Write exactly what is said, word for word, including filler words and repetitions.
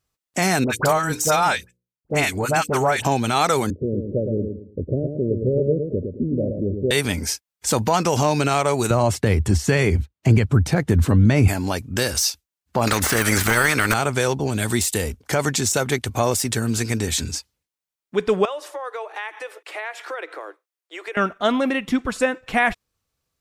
and the car inside. And without the right home and auto insurance coverage, the cost of repair could eat up your savings. So bundle home and auto with Allstate to save and get protected from mayhem like this. Bundled savings vary and are not available in every state. Coverage is subject to policy terms and conditions. With the Wells Fargo Active Cash Credit Card, you can earn unlimited two percent cash